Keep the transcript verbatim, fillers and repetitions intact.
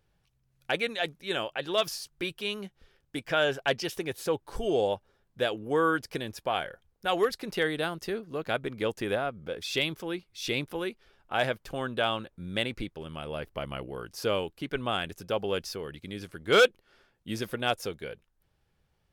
I get, I, you know, I love speaking because I just think it's so cool that words can inspire. Now, words can tear you down too. Look, I've been guilty of that. But shamefully, shamefully, I have torn down many people in my life by my words. So keep in mind, it's a double-edged sword. You can use it for good, use it for not so good.